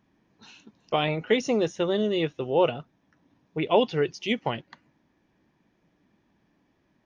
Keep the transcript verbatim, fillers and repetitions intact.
By increasing the salinity of the water, we alter its dew point.